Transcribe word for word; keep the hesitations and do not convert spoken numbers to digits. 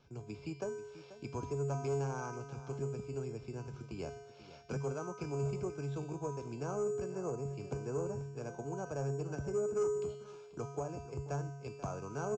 nos visitan y por cierto también a nuestros propios vecinos y vecinas de Frutillar. Recordamos que el municipio autorizó un grupo determinado de emprendedores y emprendedoras de la comuna para vender una serie de productos, los cuales están empadronados